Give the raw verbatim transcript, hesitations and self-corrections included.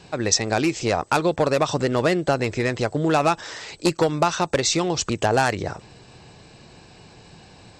en Galicia, algo por debajo de noventa de incidencia acumulada y con baja presión hospitalaria.